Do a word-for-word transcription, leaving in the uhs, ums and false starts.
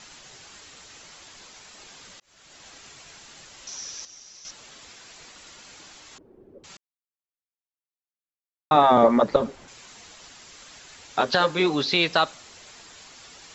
हाँ मतलब अच्छा, अभी उसी हिसाब